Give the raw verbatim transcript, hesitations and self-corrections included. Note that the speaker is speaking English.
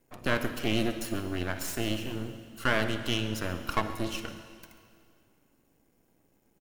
dedicated to relaxation, friendly games and competition.